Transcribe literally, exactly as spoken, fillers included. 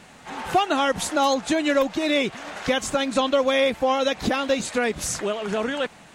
Van Harpsnell, Junior O'Geady gets things underway for the Candy Stripes. Well, it was a really